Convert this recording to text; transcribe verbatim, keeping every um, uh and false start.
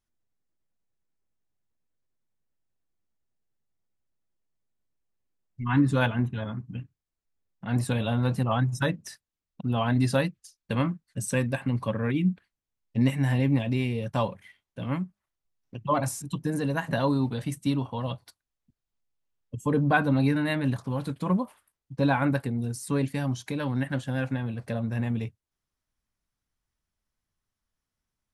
عندي سؤال عندي سؤال عندي سؤال انا دلوقتي لو عندي سايت لو عندي سايت تمام. السايت ده احنا مقررين ان احنا هنبني عليه تاور. تمام. التاور اساسته بتنزل لتحت قوي ويبقى فيه ستيل وحوارات. المفروض بعد ما جينا نعمل اختبارات التربه طلع عندك ان السويل فيها مشكله وان احنا مش هنعرف نعمل الكلام ده، هنعمل ايه؟